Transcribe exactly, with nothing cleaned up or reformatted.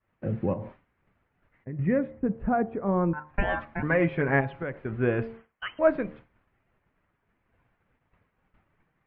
as well. And just to touch on the transformation aspect of this, it wasn't